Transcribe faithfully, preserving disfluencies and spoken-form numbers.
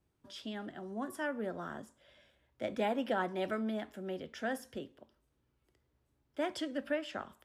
him. And once I realized that Daddy God never meant for me to trust people, that took the pressure off.